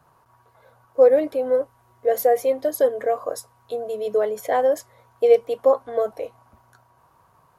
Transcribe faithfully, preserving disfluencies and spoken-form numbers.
Por último, los asientos son rojos, individualizados y de tipo "motte".